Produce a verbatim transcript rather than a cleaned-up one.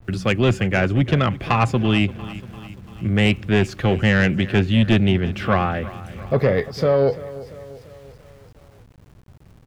We're just like, listen, guys, we cannot possibly make this coherent because you didn't even try. Okay, so